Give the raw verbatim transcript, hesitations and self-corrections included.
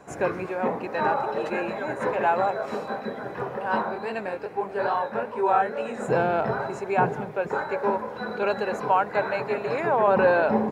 कर्मी जो है उनकी तैनाती की गई है। इसके अलावा यहाँ विभिन्न महत्वपूर्ण जगहों पर क्यू आर टीज़ किसी भी आकस्मिक परिस्थिति को तुरंत रिस्पॉन्ड करने के लिए और